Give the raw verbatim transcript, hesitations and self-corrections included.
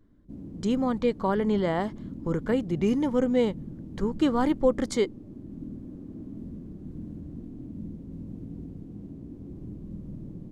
D Monte காலனில ஒரு கை திடீர்னு வருமே, தூக்கி வாரி போட்டுருச்சு.